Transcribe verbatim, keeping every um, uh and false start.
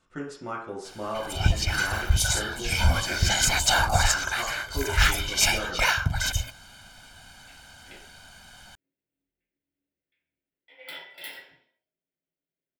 Prince Michael smiled and nodded circles